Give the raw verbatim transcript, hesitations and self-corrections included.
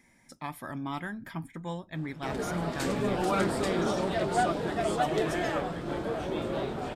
offer a modern, comfortable, and relaxing dining experience.